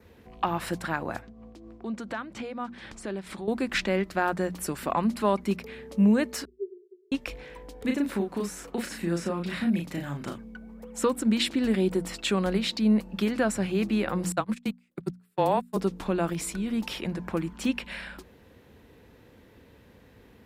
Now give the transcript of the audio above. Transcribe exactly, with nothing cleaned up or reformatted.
anvertrauen. Unter diesem Thema sollen Fragen gestellt werden zur Verantwortung, Mut mit dem Fokus auf das fürsorgliche Miteinander. So zum Beispiel redet die Journalistin Gilda Sahebi am Samstag über die Gefahr der Polarisierung in der Politik